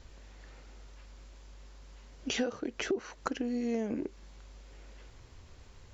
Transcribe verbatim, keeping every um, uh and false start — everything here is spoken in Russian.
я хочу в крым